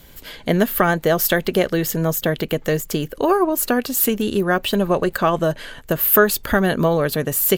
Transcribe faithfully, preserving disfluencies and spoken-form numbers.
In the front, they'll start to get loose and they'll start to get those teeth. Or we'll start to see the eruption of what we call the, the first permanent molars, or the